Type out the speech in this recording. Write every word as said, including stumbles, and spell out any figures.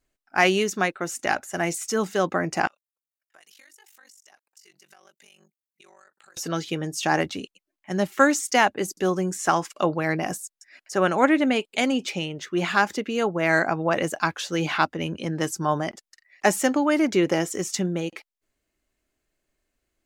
I use micro steps and I still feel burnt out. But here's a first step to developing your personal human strategy. And the first step is building self-awareness. So in order to make any change, we have to be aware of what is actually happening in this moment. A simple way to do this is to make